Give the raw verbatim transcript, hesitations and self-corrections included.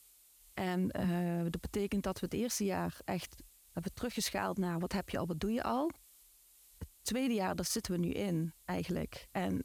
En uh, dat betekent dat we het eerste jaar echt hebben teruggeschaald naar wat heb je al, wat doe je al. Het tweede jaar, daar zitten we nu in eigenlijk. En